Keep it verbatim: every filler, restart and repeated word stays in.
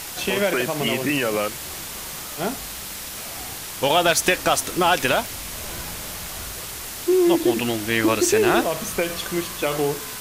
Şey verdik amına koyayım. Yedin ya lan. Ha? O kadar stack kastın. Ne hadi la? Ne kodunun beyvarı sen ha? Hapisten çıkmış Cago.